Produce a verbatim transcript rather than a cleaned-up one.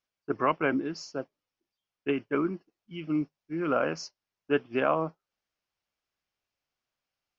The problem is that they don't even realize that they are